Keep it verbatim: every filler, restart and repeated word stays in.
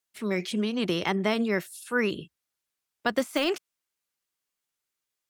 from your community, and then you're free. But the same